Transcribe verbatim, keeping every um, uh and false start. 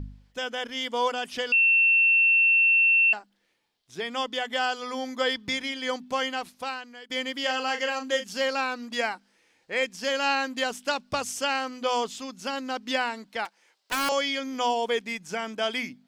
d'arrivo, ora c'è la Zenobia Gall lungo i birilli un po' in affanno e viene via la grande Zelandia e Zelandia sta passando su Zanna Bianca, poi il nove di Zandalì.